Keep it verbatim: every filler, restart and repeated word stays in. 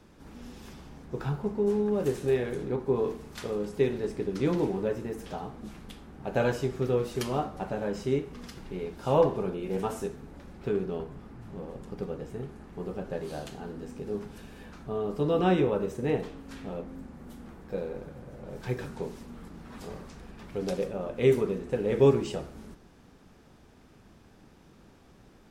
韓国はですね、よくしているんですけど、日本語も同じですか？新しい不動酒は新しい、えー、皮袋に入れますというの言葉ですね、物語があるんですけど、その内容はですね、改革、英語で言ったらレボリューション、